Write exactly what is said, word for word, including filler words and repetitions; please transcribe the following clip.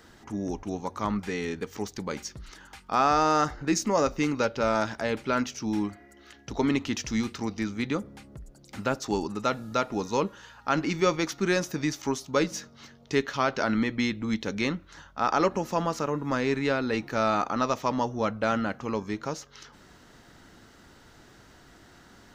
to to overcome the the frost bites. Uh there's no other thing that uh, I planned to to communicate to you through this video. That's what that that was all. And if you have experienced these frost bites, take heart and maybe do it again. Uh, a lot of farmers around my area, like uh, another farmer who had done uh, twelve acres,